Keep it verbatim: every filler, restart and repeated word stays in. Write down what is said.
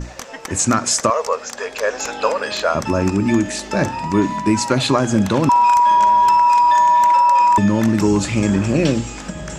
It's not Starbucks, dickhead. It's a donut shop. Like, what do you expect? We're, they specialize in donuts. It normally goes hand in hand.